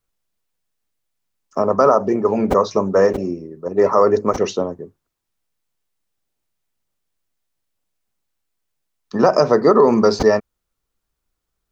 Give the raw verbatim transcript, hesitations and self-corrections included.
انا بلعب بينج بونج اصلا بقالي بقالي حوالي اتناشر سنه كده. لا فاكرهم بس يعني